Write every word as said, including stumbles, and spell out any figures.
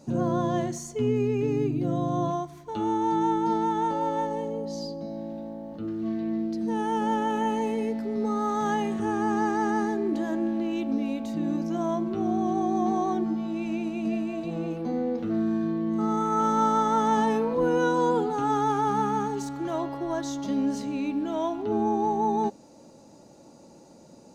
I see your face. Take my hand and lead me to the morning. I will ask no questions, heed no warning.